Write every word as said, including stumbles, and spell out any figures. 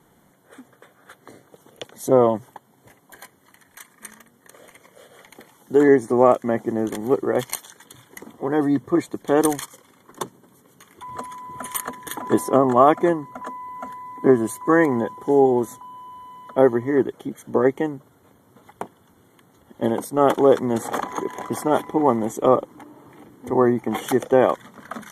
So, there's the lock mechanism. Look, right, whenever you push the pedal, it's unlocking. There's a spring that pulls over here that keeps breaking, and it's not letting this, it's not pulling this up to where you can shift out.